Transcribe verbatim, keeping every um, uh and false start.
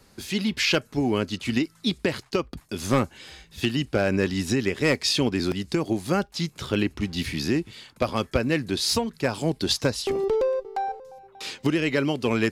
Philippe Chapeau, intitulé Hyper Top vingt. Philippe a analysé les réactions des auditeurs aux vingt titres les plus diffusés par un panel de cent quarante stations. Vous lirez également dans le